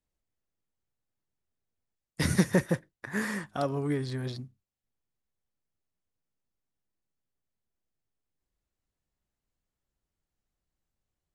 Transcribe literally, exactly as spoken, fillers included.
Ah bah oui, j'imagine.